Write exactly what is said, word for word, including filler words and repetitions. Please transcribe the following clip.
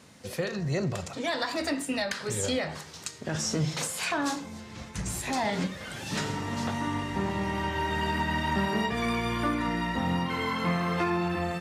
الفعل ديال البدر. يلا حنا تنتسناوك وسيا. ميرسي. الصحة. الصحة.